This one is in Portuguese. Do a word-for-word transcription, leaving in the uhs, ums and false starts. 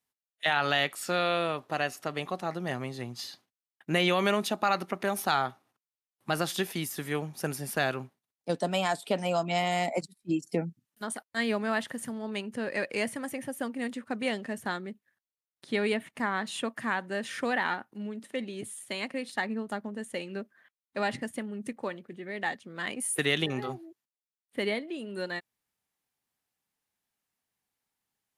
É, a Alexa parece que tá bem cotado mesmo, hein, gente. Naomi eu não tinha parado pra pensar. Mas acho difícil, viu? Sendo sincero. Eu também acho que a Naomi é, é difícil. Nossa, a Naomi eu acho que ia ser um momento... Eu, ia ser uma sensação que nem eu tive com a Bianca, sabe? Que eu ia ficar chocada, chorar, muito feliz, sem acreditar que aquilo tá acontecendo. Eu acho que ia ser muito icônico, de verdade, mas... Seria lindo. É, seria lindo, né?